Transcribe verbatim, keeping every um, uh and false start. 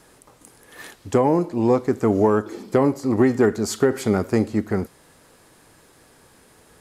Don't look at the work, don't read their description and think you can